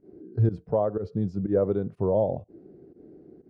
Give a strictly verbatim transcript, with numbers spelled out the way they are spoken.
his progress needs to be evident for all.